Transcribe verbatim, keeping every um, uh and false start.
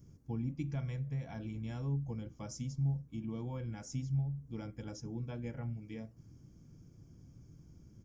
políticamente alineado con el fascismo y luego el nazismo durante la Segunda Guerra Mundial.